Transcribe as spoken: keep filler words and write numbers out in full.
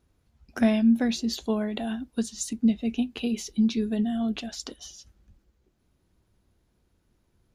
Graham versus Florida was a significant case in juvenile justice.